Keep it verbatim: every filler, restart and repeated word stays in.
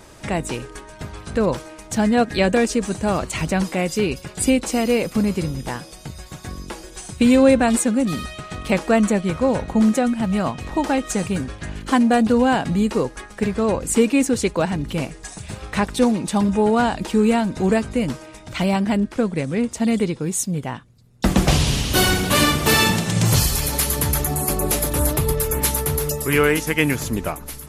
까지 또 저녁 여덟 시부터 자정까지 세 차례 보내드립니다. 비오에이 방송은 객관적이고 공정하며 포괄적인 한반도와 미국 그리고 세계 소식과 함께 각종 정보와 교양, 오락 등 다양한 프로그램을 전해드리고 있습니다. 브이오에이 세계뉴스입니다.